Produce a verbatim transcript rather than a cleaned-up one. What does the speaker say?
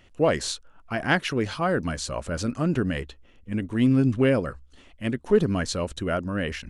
Twice, I actually hired myself as an undermate in a Greenland whaler and acquitted myself to admiration.